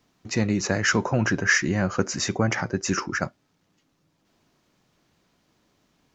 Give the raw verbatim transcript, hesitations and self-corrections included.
建立在受控制的实验和仔细观察的基础上。